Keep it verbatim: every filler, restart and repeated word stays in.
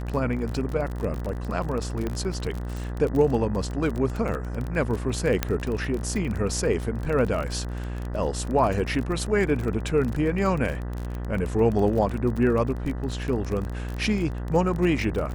planning into the background by clamorously insisting that Romola must live with her and never forsake her till she had seen her safe in paradise. Else why had she persuaded her to turn Piagnone? And if Romola wanted to rear other people's children, she, Monna Brigida,